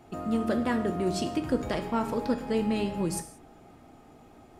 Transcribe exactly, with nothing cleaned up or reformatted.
nhưng vẫn đang được điều trị tích cực tại khoa phẫu thuật gây mê hồi sức.